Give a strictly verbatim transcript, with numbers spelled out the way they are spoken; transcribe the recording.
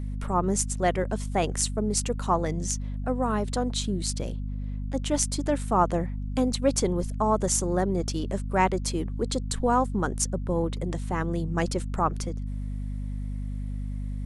promised letter of thanks from Mister Collins arrived on Tuesday, addressed to their father and written with all the solemnity of gratitude which a twelve months' abode in the family might have prompted.